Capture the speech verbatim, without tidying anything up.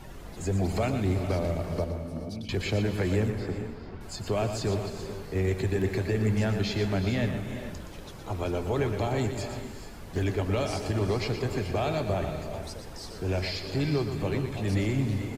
זה מובן לי שאפשר לביים סיטואציות כדי לקדם עניין ושיהיה מעניין, אבל לבוא לבית וגם אפילו לא לשתף את בעל הבית ולהשתיל לו דברים פליליים